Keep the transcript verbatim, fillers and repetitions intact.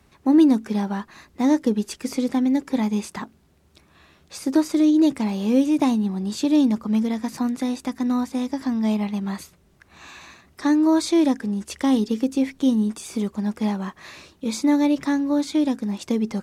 もみの蔵は長く備蓄するための蔵でした。出土する稲から弥生時代にもに種類の米蔵が存在した可能性が考えられます。環合集落に近い入り口付近に位置するこの蔵は、吉野ヶ里環合集落の人々が